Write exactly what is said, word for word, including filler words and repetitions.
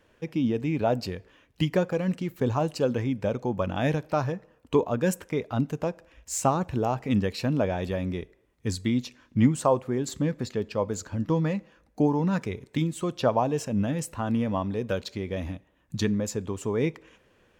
है कि यदि राज्य टीकाकरण की फिलहाल चल रही दर को बनाए रखता है तो अगस्त के अंत तक साठ लाख इंजेक्शन लगाए जाएंगे। इस बीच न्यू साउथ वेल्स में पिछले चौबीस घंटों में कोरोना के तीन सौ चवालीस नए स्थानीय मामले दर्ज किए गए हैं, जिनमें से दो सौ एक